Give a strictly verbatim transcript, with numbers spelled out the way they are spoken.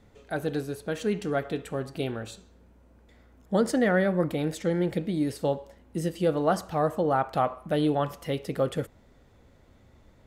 as it is especially directed towards gamers. One scenario where game streaming could be useful is if you have a less powerful laptop that you want to take to go to a